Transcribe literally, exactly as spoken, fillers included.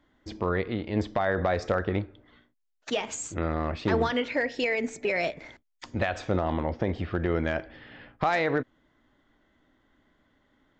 Inspira- inspired by Starkitty? Yes. Oh, she I was... wanted her here in spirit. That's phenomenal. Thank you for doing that. Hi, everybody.